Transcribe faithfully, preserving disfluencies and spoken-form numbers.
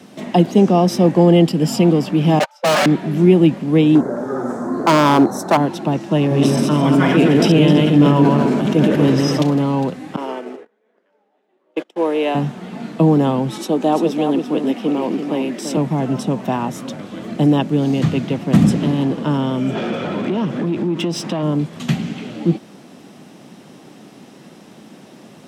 I think also going into the singles, we had some really great um, starts by players. Um, Tiana came out, I think it was oh and oh. Um, Victoria, oh and oh. So that was really important. They came out and played so hard and so fast. And that really made a big difference. And, um, yeah, we, we just... Um,